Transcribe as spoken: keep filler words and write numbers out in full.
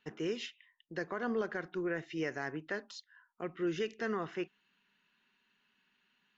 Tanmateix, d'acord amb la cartografia d'hàbitats, el projecte no afecta